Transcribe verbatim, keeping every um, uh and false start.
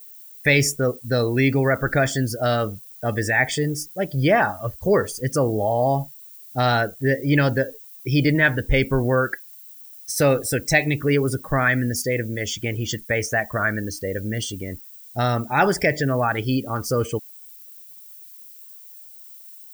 face the, the legal repercussions of, of his actions? Like, yeah, of course. It's a law. Uh, the, you know, the he didn't have the paperwork. So so technically it was a crime in the state of Michigan. He should face that crime in the state of Michigan. Um, I was catching a lot of heat on social